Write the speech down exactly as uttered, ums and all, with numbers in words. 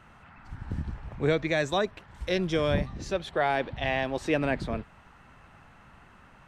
We hope you guys like, enjoy, subscribe, and we'll see you on the next one.